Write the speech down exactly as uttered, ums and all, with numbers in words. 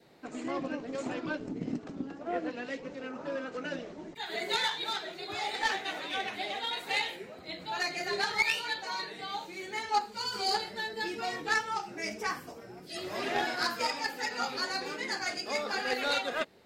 Firmado por el señor Naimán, esa es la ley que tienen ustedes la CONADI. Para que salgamos de vuelta, firmemos todos y pongamos rechazo. Así hay que hacerlo a la primera para que quede.